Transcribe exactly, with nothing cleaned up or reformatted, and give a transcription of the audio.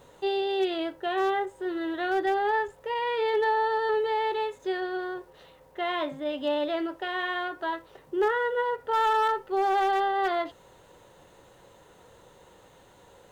Gėlim kapą, mano papuoš.